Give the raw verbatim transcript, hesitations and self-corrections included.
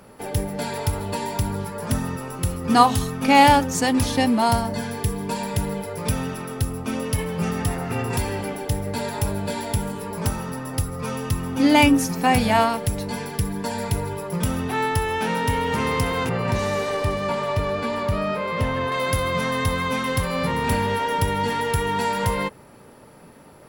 Noch Kerzenschimmer, längst verjagt.